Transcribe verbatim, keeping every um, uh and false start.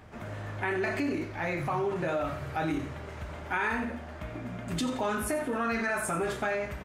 and luckily I found Ali, and जो concept उन्होंने मेरा समझ पाए